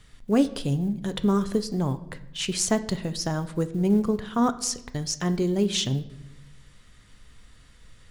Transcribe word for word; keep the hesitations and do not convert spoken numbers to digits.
Waking at Martha's knock, she said to herself with mingled heart-sickness and elation,